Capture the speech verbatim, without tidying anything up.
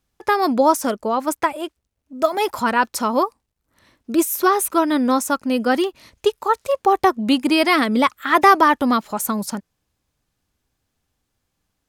कलकत्तामा बसहरूको अवस्था एकदमै खराब छ हो! विश्वास गर्न नसक्ने गरी ती कति पटक बिग्रिएर हामीलाई आधा बाटोमा फसाउँछन्।